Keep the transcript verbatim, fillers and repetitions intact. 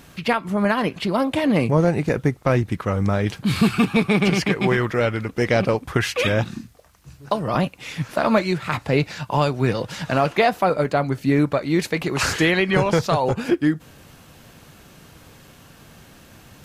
to jump from an attic to one, can he? Why don't you get a big baby grow made? Just get wheeled around in a big adult pushchair. All right, if that'll make you happy, I will. And I'd get a photo done with you, but you'd think it was stealing your soul. You